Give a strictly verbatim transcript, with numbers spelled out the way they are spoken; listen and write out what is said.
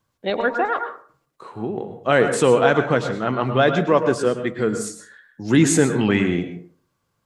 it works out. Cool. All right. So I have a question. I'm, I'm glad you brought this up because recently